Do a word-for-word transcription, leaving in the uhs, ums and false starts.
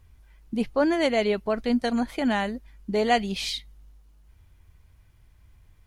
Dispone del Aeropuerto Internacional de Larish.